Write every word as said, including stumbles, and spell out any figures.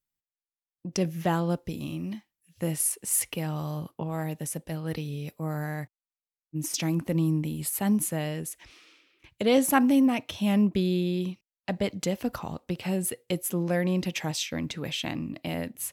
developing this skill or this ability or strengthening these senses, it is something that can be a bit difficult because it's learning to trust your intuition. It's